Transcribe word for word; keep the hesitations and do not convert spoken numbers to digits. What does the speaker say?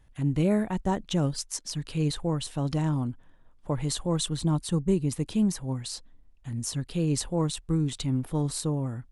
and there at that jousts Sir Kay's horse fell down, for his horse was not so big as the king's horse, and Sir Kay's horse bruised him full sore.